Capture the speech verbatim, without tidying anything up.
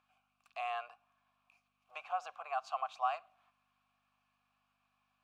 And because they're putting out so much light,